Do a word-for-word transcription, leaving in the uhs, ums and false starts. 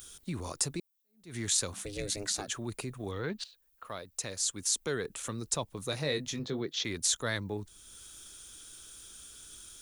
You ought to be ashamed of yourself for using such wicked words, cried Tess with spirit from the top of the hedge into which she had scrambled.